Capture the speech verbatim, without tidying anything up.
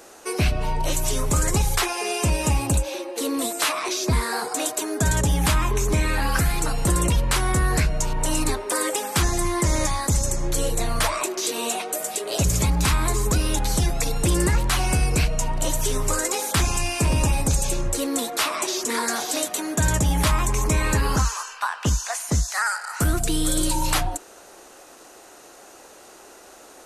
If you wanna spend, give me cash now. Making Barbie racks now. I'm a Barbie girl in a Barbie world. Getting ratchet, it's fantastic. You could be my Ken. If you wanna spend, give me cash now. Making Barbie racks now. Barbie bust it down. Rubies.